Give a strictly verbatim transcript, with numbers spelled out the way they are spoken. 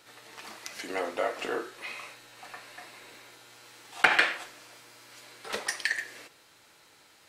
female adapter.